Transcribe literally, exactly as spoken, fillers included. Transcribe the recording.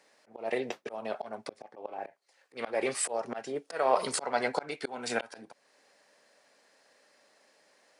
volare il drone o non puoi farlo volare. Quindi magari informati, però informati ancora di più quando si tratta di